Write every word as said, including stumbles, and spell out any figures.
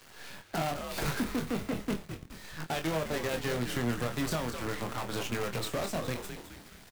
Uh, I do want to thank uh, Jalen Streamer for the theme song, which was the original composition you wrote just for us. I think